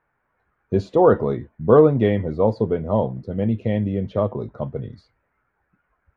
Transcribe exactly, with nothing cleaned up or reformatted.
Historically, Burlingame has also been home to many candy and chocolate companies.